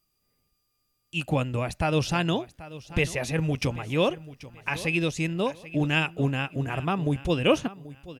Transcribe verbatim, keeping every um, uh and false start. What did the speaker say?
Y cuando ha estado sano, pese a ser mucho mayor, ha seguido siendo una, una, un arma muy poderosa.